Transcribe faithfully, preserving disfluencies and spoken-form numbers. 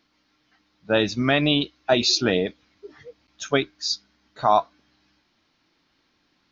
There's many a slip 'twixt cup